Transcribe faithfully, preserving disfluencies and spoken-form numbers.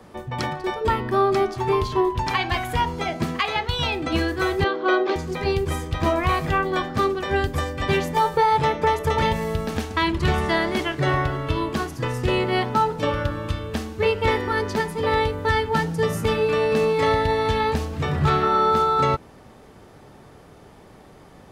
to my college vision. I'm accepted! I am in! You don't know how much this means for a girl of humble roots. There's no better prize to win. I'm just a little girl who wants to see the whole world. We get one chance in life, I want to see it all.